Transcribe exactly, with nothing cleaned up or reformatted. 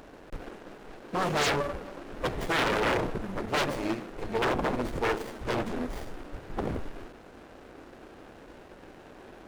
He had a trial in Getty in the old King's Court Vengeance.